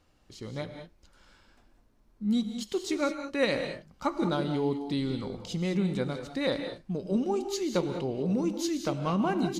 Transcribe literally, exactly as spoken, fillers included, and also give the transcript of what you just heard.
ですよね。日記と違って書く内容っていうのを決めるんじゃなくて、もう思いついたことを思いついたままに